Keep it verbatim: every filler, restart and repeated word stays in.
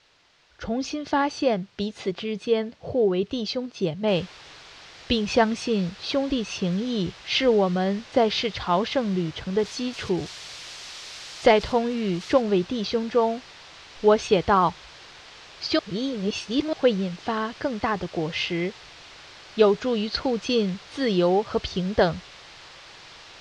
重新发现彼此之间互为弟兄姐妹，并相信兄弟情谊是我们在世朝圣旅程的基础。在通谕众位弟兄中，我写道：兄弟希望会引发更大的果实，有助于促进自由和平等。